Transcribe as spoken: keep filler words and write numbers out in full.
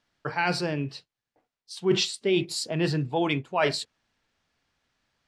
hasn't switched states and isn't voting twice.